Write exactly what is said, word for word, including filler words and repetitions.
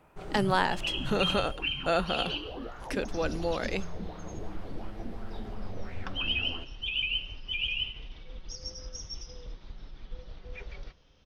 And laughed. Uh-huh. Good one, Mori.